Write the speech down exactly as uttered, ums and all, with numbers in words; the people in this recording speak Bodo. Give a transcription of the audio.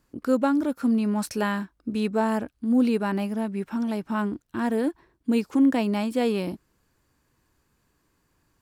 गोबां रोखोमनि मस्ला, बिबार, मुलि बानायग्रा बिफां लाइफां आरो मैखुन गायनाय जायो।